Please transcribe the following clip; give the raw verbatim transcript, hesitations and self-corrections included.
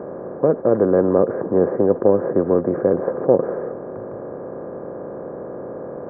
What are the landmarks near Singapore Civil Defence Force?